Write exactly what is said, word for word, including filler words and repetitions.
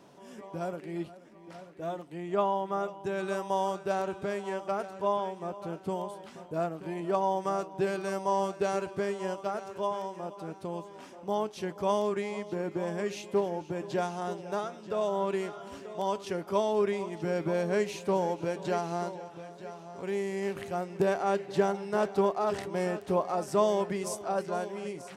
در قی... در قیامت دل ما در پی قد قامت توست، در قیامت دل ما در پی قد قامت توست. ما چه کاری به بهشت و به جهنم داریم، ما چه کاری به بهشت و به جهنم داریم. خنده از جنت و اخم تو عذابیست ازلی.